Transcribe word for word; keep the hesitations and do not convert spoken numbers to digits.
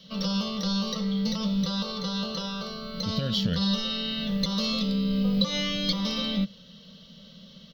The third string.